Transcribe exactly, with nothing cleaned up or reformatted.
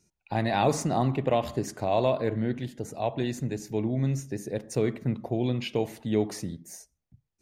Eine außen angebrachte Skala ermöglicht das Ablesen des Volumens des erzeugten Kohlenstoffdioxids.